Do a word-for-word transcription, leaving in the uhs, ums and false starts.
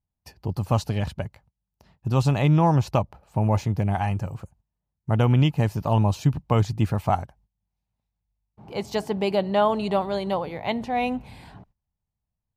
tot de vaste rechtsback. Het was een enorme stap van Washington naar Eindhoven. Maar Dominique heeft het allemaal super positief ervaren. It's just a big unknown. You don't really know what you're entering.